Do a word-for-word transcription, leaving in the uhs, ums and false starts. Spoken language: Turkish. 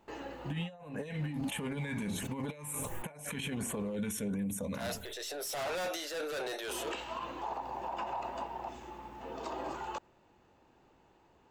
Dünyanın en büyük çölü nedir? Bu biraz ters köşe bir soru, öyle söyleyeyim sana. Ters köşe. Şimdi Sahra diyeceğim zannediyorsun.